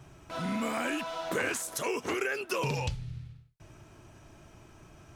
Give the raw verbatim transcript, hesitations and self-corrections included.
マイベストフレンド。